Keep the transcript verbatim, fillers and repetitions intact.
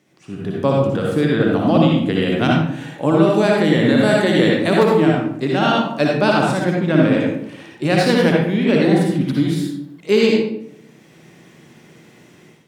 Ce n'était pas tout à fait la Normandie, Cayenne. Hein. On l'envoie à Cayenne, elle va à Cayenne, elle revient. Et là, elle part à Saint-Jacques-la-Mer. Et à Saint-Jacques, elle est institutrice. Et